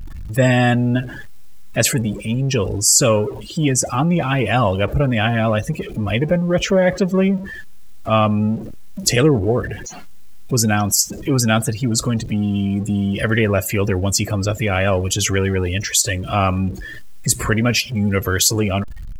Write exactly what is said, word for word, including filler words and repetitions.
Then as for the Angels, so he is on the I L, got put on the I L. I think it might have been retroactively. Um, Taylor Ward was announced. It was announced that he was going to be the everyday left fielder once he comes off the I L, which is really, really interesting. Um, he's pretty much universally on.